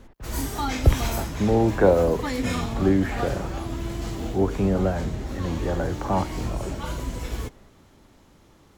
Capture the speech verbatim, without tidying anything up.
Small girl in a blue shirt walking alone in a yellow parking lot.